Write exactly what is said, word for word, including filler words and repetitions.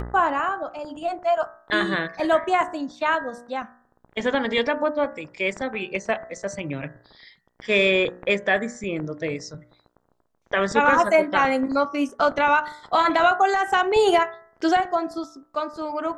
parado el día entero Ajá. y los pies hasta hinchados ya. Exactamente, yo te apuesto a ti que esa, vi- esa, esa señora que está diciéndote eso, estaba en su Trabaja casa, sentada total. en un oficio o, traba- o andaba con las amigas, tú sabes, con, sus, con su grupo